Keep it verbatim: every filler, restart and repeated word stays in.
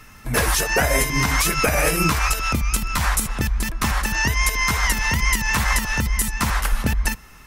Major bang, bang.